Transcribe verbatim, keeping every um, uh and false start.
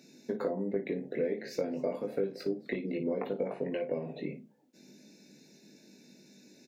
Bekommen beginnt Blake seinen Rachefeldzug gegen die Meuterer von der Bounty.